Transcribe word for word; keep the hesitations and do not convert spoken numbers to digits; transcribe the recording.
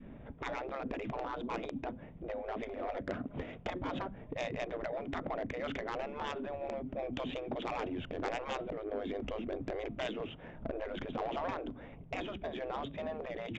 pagando la tarifa más bajita de una afiliado acá. ¿Qué pasa? Eh, eh, te pregunta con aquellos que ganan más de uno punto cinco salarios, que ganan más de los novecientos veinte mil pesos de los que estamos hablando. Esos pensionados tienen derecho